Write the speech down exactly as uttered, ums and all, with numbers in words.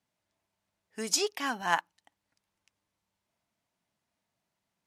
藤川